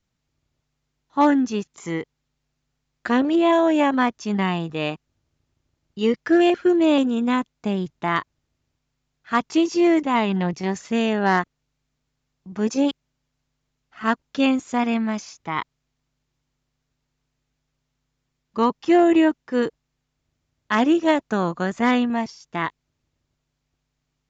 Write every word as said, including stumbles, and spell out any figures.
本日、上青山町内で行方不明になっていたはちじゅう代の女性は無事発見されました。ご協力ありがとうございました。